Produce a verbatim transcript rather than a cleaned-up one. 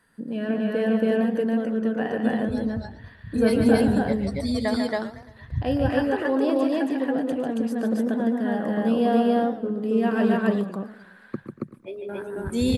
يا رب يا رب ربنا تكتب وتبقى أمانة ظريفة أوي. كتيرة. أيوة حتى الأغنية دي لحد دلوقتي بنستخدمها كأغنية كلية عريقة. دي